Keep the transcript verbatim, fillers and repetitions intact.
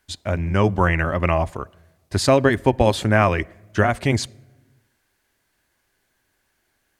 a no-brainer of an offer. To celebrate football's finale, DraftKings